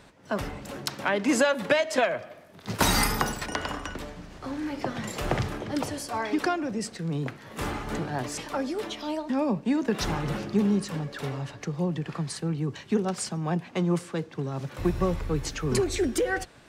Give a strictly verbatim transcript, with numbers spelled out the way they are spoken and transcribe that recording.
Oh. I deserve better. Oh, my God. I'm so sorry. You can't do this to me, to us. Are you a child? No, you're the child. You need someone to love, to hold you, to console you. You love someone, and you're afraid to love. We both know it's true. Don't you dare...